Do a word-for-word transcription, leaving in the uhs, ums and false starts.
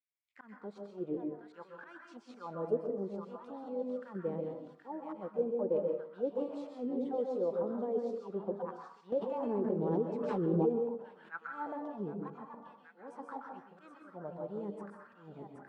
機関としている四日市市を除く無所属金融機関であり、多くの店舗で三重県市内の商紙を販売しているほか、三重県内でも愛知県に店舗、和歌山県に店舗、大阪府いち店舗でも取り扱っている。